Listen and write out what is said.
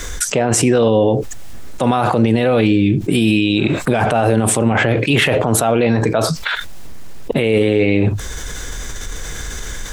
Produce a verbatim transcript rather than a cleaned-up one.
que han sido tomadas con dinero y, y gastadas de una forma irresponsable en este caso. Eh,